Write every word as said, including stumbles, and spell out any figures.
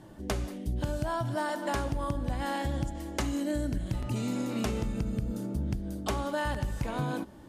A love life that won't last. Didn't I give you all that I got?